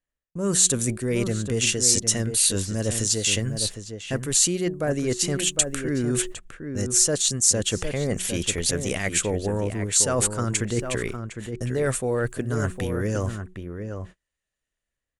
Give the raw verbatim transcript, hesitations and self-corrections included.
Most of the great Most ambitious the great attempts ambitious of metaphysicians metaphysician are preceded by the attempt to prove that such and such apparent features of the actual world were self-contradictory, and therefore could not be real.